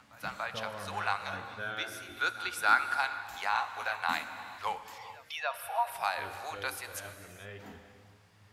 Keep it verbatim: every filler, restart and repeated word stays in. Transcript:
Staatsanwaltschaft so lange, bis sie wirklich sagen kann, ja oder nein. So, dieser Vorfall, wo das jetzt